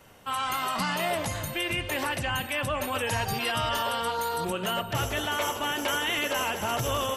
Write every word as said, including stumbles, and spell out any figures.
पीरित हा जागे वो मोर रधिया, मोला पगला बनाए राधा वो।